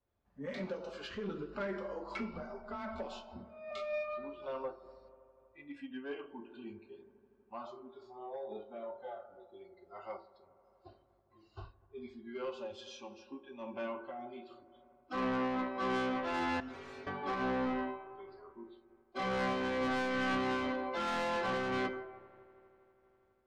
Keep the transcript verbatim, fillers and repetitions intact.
En dat de verschillende pijpen ook goed bij elkaar passen. Ze moeten namelijk individueel goed klinken, maar ze moeten vooral dus bij elkaar goed klinken. Daar gaat het om. Individueel zijn ze soms goed en dan bij elkaar niet goed. Dat klinkt heel goed.